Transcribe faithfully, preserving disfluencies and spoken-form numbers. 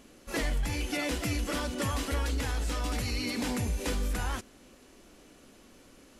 Πέφτηκε την πρωτοχρονιά ζωή μου.